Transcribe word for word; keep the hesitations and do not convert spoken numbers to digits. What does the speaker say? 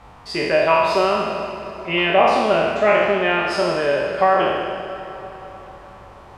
See if that helps some. And also I'm going to try to clean out some of the carbon